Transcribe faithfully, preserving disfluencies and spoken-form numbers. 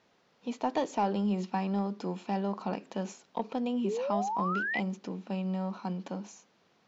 he started selling his vinyls to fellow collectors opening his house on weekends to vinyl hunters